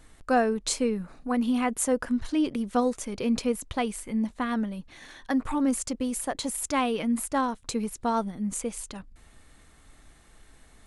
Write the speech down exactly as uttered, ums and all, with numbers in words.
go, too, when he had so completely vaulted into his place in the family, and promised to be such a stay and staff to his father and sister.